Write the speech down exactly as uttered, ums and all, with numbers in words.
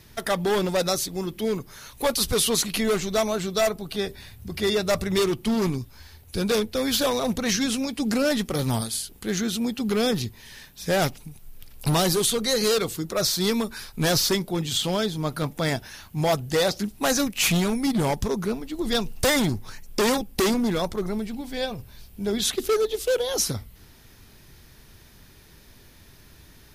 acabou, não vai dar segundo turno. Quantas pessoas que queriam ajudar não ajudaram porque, porque ia dar primeiro turno, entendeu? Então isso é um prejuízo muito grande para nós, um prejuízo muito grande, certo? Mas eu sou guerreiro, eu fui para cima, né, sem condições, uma campanha modesta, mas eu tinha o melhor programa de governo. Tenho, eu tenho o melhor programa de governo. Entendeu? Isso que fez a diferença.